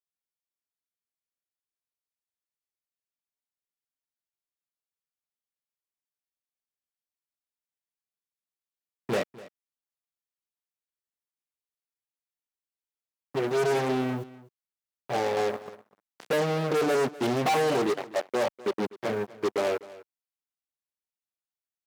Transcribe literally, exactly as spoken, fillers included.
네. 요거는 어 그 정도는 인방물이라고 하죠.